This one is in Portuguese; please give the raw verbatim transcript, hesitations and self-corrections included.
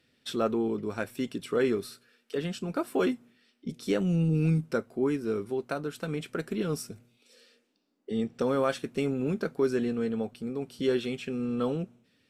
lá do, do Rafiki Trails, que a gente nunca foi. E que é muita coisa voltada justamente para criança. Então eu acho que tem muita coisa ali no Animal Kingdom que a gente não